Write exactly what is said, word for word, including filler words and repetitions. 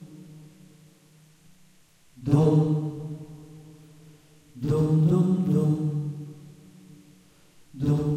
Dum, dum, dum, dum, dum.